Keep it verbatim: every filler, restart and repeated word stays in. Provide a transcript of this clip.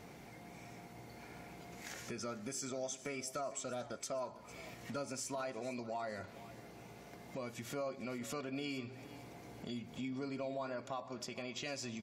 There's a, this is all spaced up so that the tub doesn't slide on the wire. But if you feel, you know, you feel the need, you, you really don't want to pop up, take any chances, you